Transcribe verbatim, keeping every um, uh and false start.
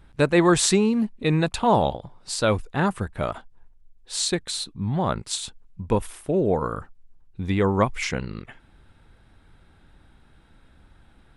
that they were seen in Natal, South Africa, six months before the eruption.